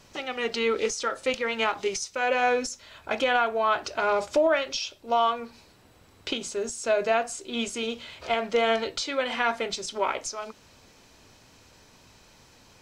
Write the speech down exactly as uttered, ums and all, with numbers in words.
thing I'm going to do is start figuring out these photos. Again, I want uh, four inch long pieces, so that's easy, and then two and a half inches wide. So I'm